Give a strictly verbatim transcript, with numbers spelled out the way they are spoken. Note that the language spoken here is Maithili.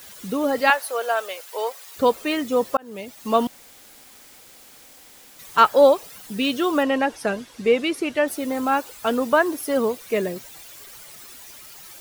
दू हजार सोलह में ओ थोप्पील जोप्पन में मम्मू आ ओ बीजू मेननक संग बेबी सिटर सिनेमाक अनुबंध सेहो केलथि।